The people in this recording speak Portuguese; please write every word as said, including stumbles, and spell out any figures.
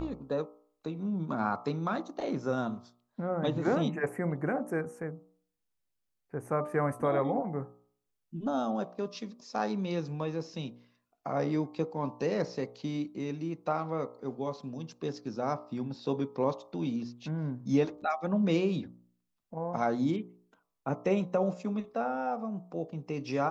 deve, tem, ah, tem mais de dez anos. Ah, Mas, é grande? Assim, é filme grande? Você, você, você sabe se é uma história não, longa? Não, é porque eu tive que sair mesmo, mas assim, aí o que acontece é que ele tava, eu gosto muito de pesquisar filmes sobre plot twist, Hum, e ele tava no meio. ó, Aí, até então o filme tava um pouco entediado.